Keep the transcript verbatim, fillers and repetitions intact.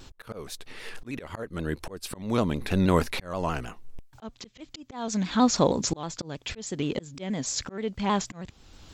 coast. Lita Hartman reports from Wilmington, North Carolina. Up to fifty thousand households lost electricity as Dennis skirted past North